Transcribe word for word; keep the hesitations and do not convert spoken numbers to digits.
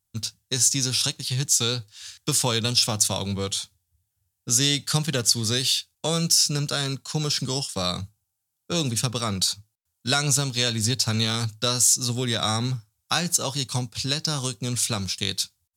ist diese schreckliche Hitze, bevor ihr dann schwarz vor Augen wird. Sie kommt wieder zu sich und nimmt einen komischen Geruch wahr. Irgendwie verbrannt. Langsam realisiert Tanja, dass sowohl ihr Arm als auch ihr kompletter Rücken in Flammen steht.